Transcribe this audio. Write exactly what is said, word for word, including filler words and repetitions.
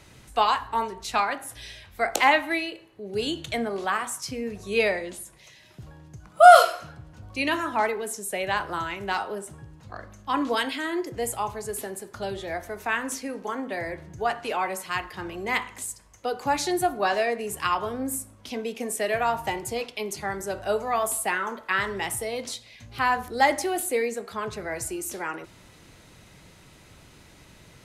spot on the charts for every week in the last two years. Whew. Do you know how hard it was to say that line? That was hard. On one hand, this offers a sense of closure for fans who wondered what the artist had coming next. But questions of whether these albums can be considered authentic in terms of overall sound and message have led to a series of controversies surrounding them.